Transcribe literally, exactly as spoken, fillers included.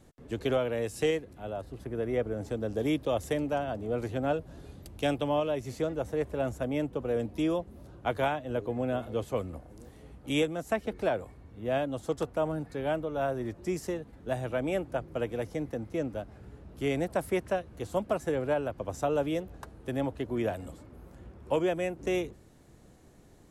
Yo quiero agradecer a la Subsecretaría de Prevención del Delito, a Senda, a nivel regional, que han tomado la decisión de hacer este lanzamiento preventivo acá en la comuna de Osorno. Y el mensaje es claro, ya nosotros estamos entregando las directrices, las herramientas para que la gente entienda que en estas fiestas, que son para celebrarlas, para pasarla bien, tenemos que cuidarnos. Obviamente